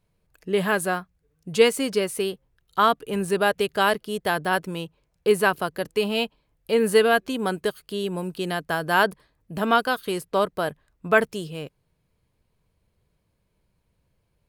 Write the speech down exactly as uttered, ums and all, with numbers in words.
لہذا جیسے جیسے آپ انضباط کار کی تعداد میں اضافہ کرتے ہیں، انضباطی منطق کی ممکنہ تعداد دھماکہ خیز طور پر بڑھتی ہے۔